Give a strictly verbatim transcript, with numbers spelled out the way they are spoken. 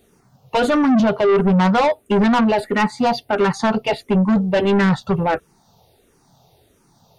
Posa'm un joc a l'ordinador i dona'm les gràcies per la sort que has tingut venint a estordar-me.